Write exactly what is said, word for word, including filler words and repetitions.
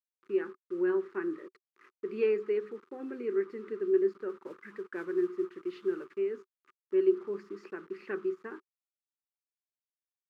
clear, well-funded. The D A has therefore formally written to the Minister of Cooperative Governance and Traditional Affairs, Velinkosi Hlabisa,